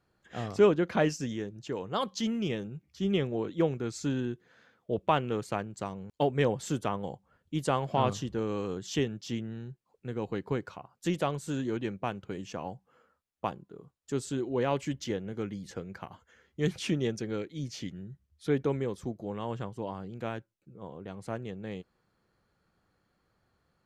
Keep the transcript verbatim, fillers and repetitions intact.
嗯、所以我就开始研究。然后今年，今年我用的是我办了三张哦，没有四张哦，一张花旗的现金那个回馈卡，嗯、这一张是有点半推销办的，就是我要去捡那个里程卡，因为去年整个疫情，所以都没有出国。然后我想说啊，应该呃两三年内。